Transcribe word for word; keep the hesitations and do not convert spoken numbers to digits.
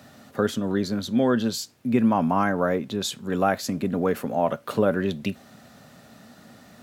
personal reasons, more just getting my mind right, just relaxing, getting away from all the clutter, just deep